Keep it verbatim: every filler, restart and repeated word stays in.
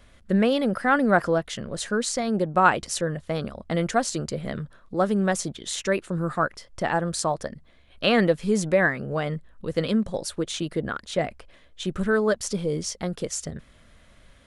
The main and crowning recollection was her saying goodbye to Sir Nathaniel and entrusting to him loving messages straight from her heart to Adam Salton, and of his bearing when, with an impulse which she could not check, she put her lips to his and kissed him.